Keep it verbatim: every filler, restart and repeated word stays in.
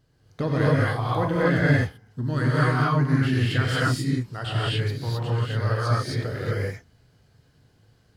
Dobre, poďme k mojej najobľúbenejšej časti našej spoločnej relácie.